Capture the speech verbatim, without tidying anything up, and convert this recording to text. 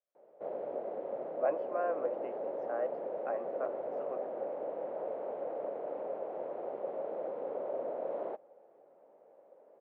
Manchmal möchte ich die Zeit einfach zurückdrehen.